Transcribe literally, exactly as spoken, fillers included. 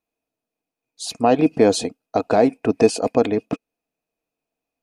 Smiley piercing: A guide to this upper lip.